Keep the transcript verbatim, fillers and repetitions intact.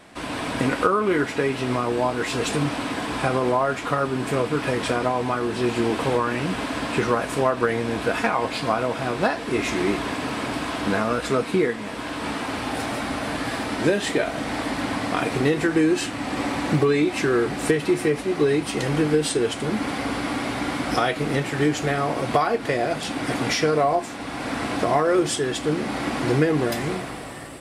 An earlier stage in my water system, have a large carbon filter, takes out all my residual chlorine, which is right before I bring it into the house, so I don't have that issue either. Now let's look here again. This guy, I can introduce bleach or fifty fifty bleach into the system. I can introduce now a bypass. I can shut off the R O system, the membrane,